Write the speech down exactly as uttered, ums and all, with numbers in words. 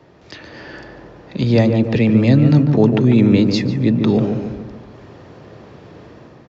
Я непременно буду иметь в виду.